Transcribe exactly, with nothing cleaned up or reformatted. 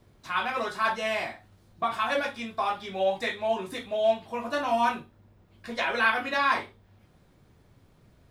ชาแม่งก็รสชาติแย่บังคับให้มากินตอนกี่โมงเจ็ดโมงถึงสิบโมงคนเขาจะนอนขยายเวลากันไม่ได้